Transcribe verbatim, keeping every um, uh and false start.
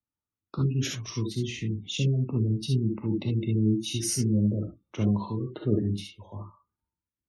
根据上述资讯，宣布不能进一步奠定为期四年的整合特别计划。